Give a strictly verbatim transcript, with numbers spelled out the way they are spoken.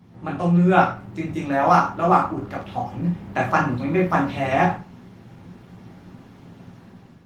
มันต้องเลือกจริงๆแล้วอะระหว่างอุดกับถอนแต่ฟันหนูไม่เป็นฟันแท้